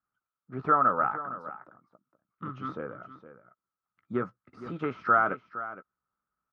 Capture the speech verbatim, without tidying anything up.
If you're throwing a rack on something, let's just say that. You have C J Stroud